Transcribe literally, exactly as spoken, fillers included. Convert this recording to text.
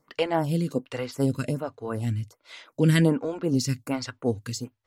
enää helikopterista, joka evakuoi hänet, kun hänen umpilisäkkeensä puhkesi.